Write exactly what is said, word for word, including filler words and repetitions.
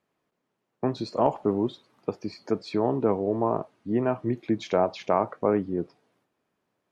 Uns ist auch bewusst, dass die Situation der Roma je nach Mitgliedstaat stark variiert.